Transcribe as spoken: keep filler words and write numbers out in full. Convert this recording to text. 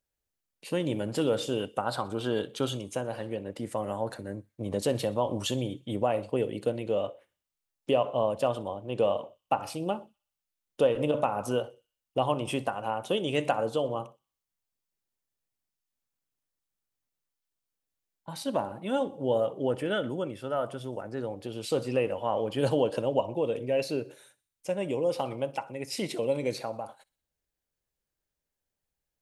所以你们这个是靶场，就是就是你站在很远的地方，然后可能你的正前方五十米以外会有一个那个标，呃，叫什么那个靶心吗？对，那个靶子，然后你去打它，所以你可以打得中吗？啊，是吧？因为我我觉得，如果你说到就是玩这种就是射击类的话，我觉得我可能玩过的应该是在那游乐场里面打那个气球的那个枪吧。